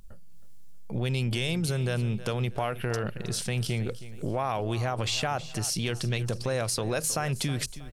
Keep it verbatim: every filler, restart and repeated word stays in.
winning games, and then Tony Parker is thinking, wow, we have a shot this year to make the playoffs, so let's sign two